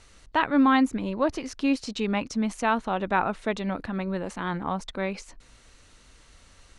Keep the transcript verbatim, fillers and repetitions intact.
That reminds me, what excuse did you make to Miss Southard about Elfrida not coming with us, Anne? Asked Grace.